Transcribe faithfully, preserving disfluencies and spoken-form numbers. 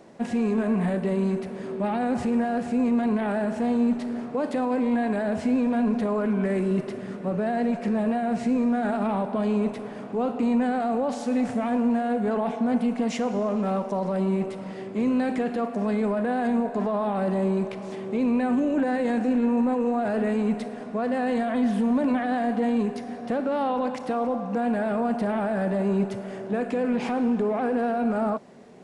فيمن هديت وعافنا فيمن عافيت وتولنا فيمن توليت وبارك لنا فيما أعطيت وقنا واصرف عنا برحمتك شر ما قضيت إنك تقضي ولا يقضى عليك إنه لا يذل من واليت ولا يعز من عاديت تباركت ربنا وتعاليت لك الحمد على ما